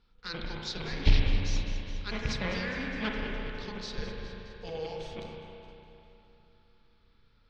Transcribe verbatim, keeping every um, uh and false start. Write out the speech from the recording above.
and observations, and this very important concept of